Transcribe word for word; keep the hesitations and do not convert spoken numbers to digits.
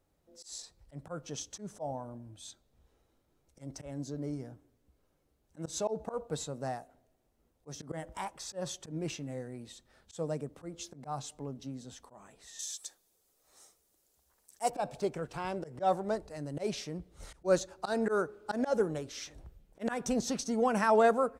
and purchased two farms in Tanzania. And the sole purpose of that was to grant access to missionaries so they could preach the gospel of Jesus Christ. At that particular time, the government and the nation was under another nation. In nineteen sixty-one, however,